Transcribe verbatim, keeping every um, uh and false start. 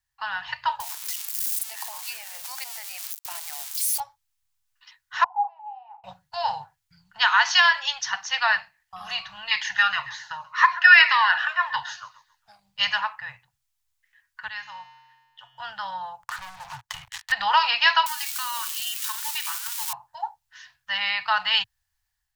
그냥 했던 것 같아. 근데 거기에 외국인들이 많이 없어? 한국인이 없고 그냥 아시안인 자체가 아. 우리 동네 주변에 없어. 학교에도 한 명도 없어. 음. 애들 학교에도. 그래서 조금 더 그런 것 같아. 근데 너랑 얘기하다 보니까 이 방법이 맞는 것 같고 내가 내